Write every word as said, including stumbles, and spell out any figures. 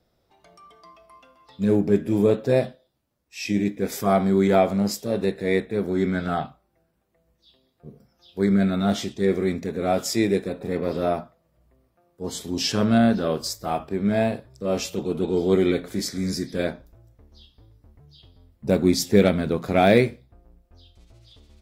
Не убедувате, ширите фами у јавноста дека ете во име на во име на нашите евроинтеграции дека треба да послушаме, да отстапиме тоа што го договориле квислинзите да го истераме до крај.